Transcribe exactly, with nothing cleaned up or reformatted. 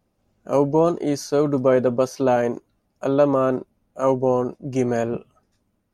Aubonne is served by the bus line Allaman - Aubonne - Gimel.